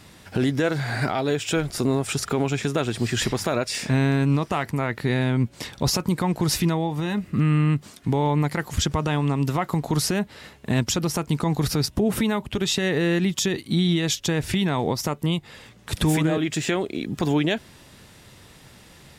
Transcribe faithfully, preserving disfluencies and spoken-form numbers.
lider, ale jeszcze co no wszystko może się zdarzyć, musisz się postarać. E, no tak, tak. E, ostatni konkurs finałowy, mm, bo na Kraków przypadają nam dwa konkursy. E, przedostatni konkurs to jest półfinał, który się e, liczy i jeszcze finał ostatni, który... Finał liczy się podwójnie?